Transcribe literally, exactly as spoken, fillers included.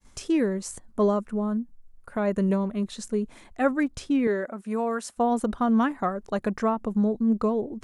Tears, beloved one," cried the gnome anxiously. "Every tear of yours falls upon my heart like a drop of molten gold.